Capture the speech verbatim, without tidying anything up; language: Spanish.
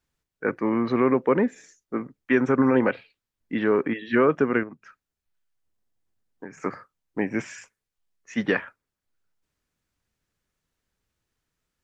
O sea, tú solo lo pones, piensa en un animal. Y yo, y yo te pregunto, listo, me dices, sí, ya.